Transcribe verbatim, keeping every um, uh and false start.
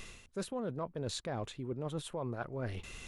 If this one had not been a scout, he would not have swum that way.